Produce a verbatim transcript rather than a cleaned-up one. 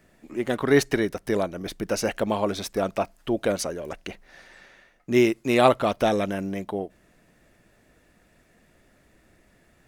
ikään kuin ristiriitatilanne, missä pitäisi ehkä mahdollisesti antaa tukensa jollekin, niin, niin alkaa tällainen niin kuin